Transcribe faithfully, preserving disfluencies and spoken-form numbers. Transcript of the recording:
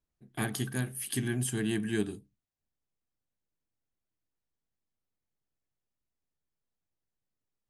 Erkekler fikirlerini söyleyebiliyordu.